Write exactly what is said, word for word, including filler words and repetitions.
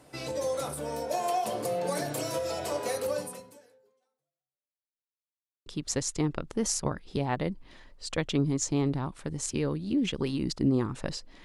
Keeps a stamp of this sort, he added, stretching his hand out for the seal usually used in the office.